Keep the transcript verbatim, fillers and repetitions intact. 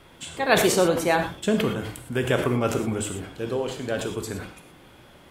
Care ar fi soluția? Centrul, vechea problemă a Târgu Mureșului, de douăzeci de ani cel puțin.